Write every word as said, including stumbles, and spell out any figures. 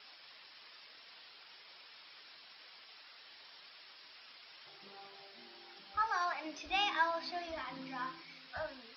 Hello, and today I will show you how to draw um,